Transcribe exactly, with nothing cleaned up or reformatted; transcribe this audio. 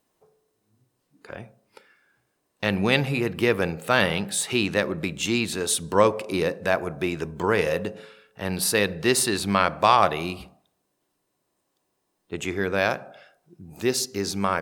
Okay. And when he had given thanks, he, that would be Jesus, broke it, that would be the bread, and said, "This is my body." Did you hear that? This is my